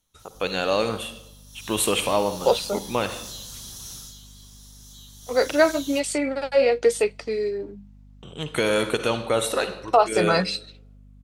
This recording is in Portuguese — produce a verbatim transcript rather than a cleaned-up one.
Apanhar alguns. Os professores falam, mas Poxa. pouco mais. Ok, por acaso não tinha essa ideia. Pensei que O que, o que até é um bocado estranho, porque falassem mais.